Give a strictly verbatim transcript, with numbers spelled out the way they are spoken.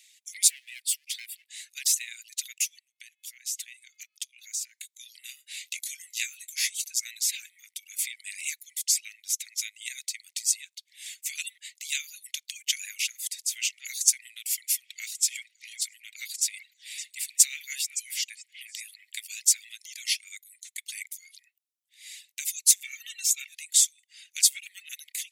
Größer mehr zutreffen als der Literaturnobelpreisträger Abdul Razak Gurnah die koloniale Geschichte seines Heimat- oder vielmehr Herkunftslandes Tansania thematisiert. Vor allem die Jahre unter deutscher Herrschaft zwischen achtzehnhundertfünfundachtzig und neunzehnhundertachtzehn, die von zahlreichen Aufständen und deren gewaltsamer Niederschlagung geprägt waren. Davor zu warnen ist allerdings so, als würde man einen Krieg